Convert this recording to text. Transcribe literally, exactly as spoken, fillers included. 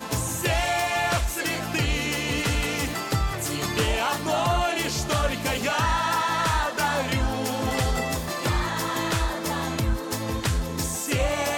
Сердце ли ты, тебе одно лишь только я дарю.